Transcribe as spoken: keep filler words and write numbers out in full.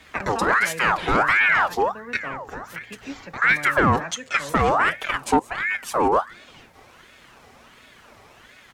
The results, so keep these tips in mind and grab your phone and get